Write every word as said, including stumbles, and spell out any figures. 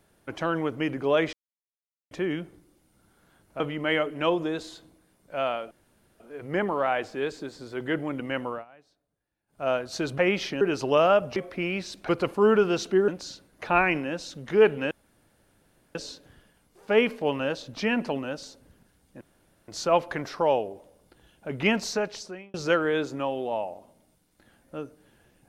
Turn with me to Galatians two. Some of you may know this, uh, memorize this. This is a good one to memorize. Uh, it says, patience is love, joy, peace, but the fruit of the Spirit, kindness, goodness, faithfulness, gentleness, and self-control. Against such things there is no law. Uh,